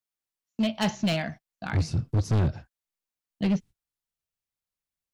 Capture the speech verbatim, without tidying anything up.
A snare. Sorry. What's, what's that? Like a